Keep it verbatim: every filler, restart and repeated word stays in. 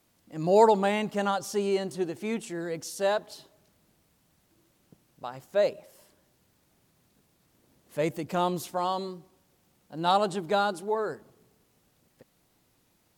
And mortal man cannot see into the future except by faith. Faith that comes from a knowledge of God's Word.